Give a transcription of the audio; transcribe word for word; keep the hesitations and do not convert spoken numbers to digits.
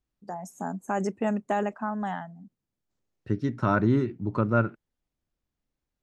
dersen. Sadece piramitlerle kalma yani. Peki tarihi bu kadar